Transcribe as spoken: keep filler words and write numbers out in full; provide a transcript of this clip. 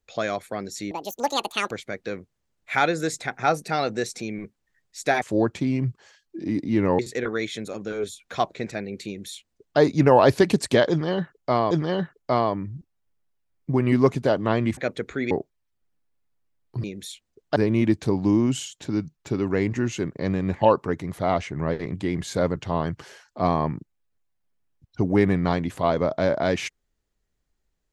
playoff run to see. But just looking at the talent perspective, how does this ta- how's the talent of this team stack? Four team, you know, these iterations of those cup contending teams. I you know I think it's getting there. Um, in there, um, when you look at that ninety up to previous teams, they needed to lose to the to the Rangers and and in heartbreaking fashion, right in Game Seven time, um, to win in ninety-five. I, I